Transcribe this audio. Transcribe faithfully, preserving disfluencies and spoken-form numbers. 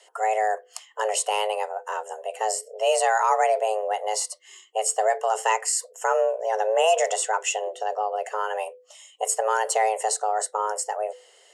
greater understanding of, of them, because these are already being witnessed. It's the ripple effects from, you know, the major disruption to the global economy. It's the monetary and fiscal response that we've